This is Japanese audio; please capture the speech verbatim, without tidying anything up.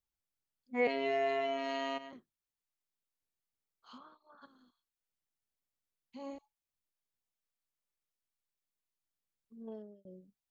へえ。はあ。へえ。うーん。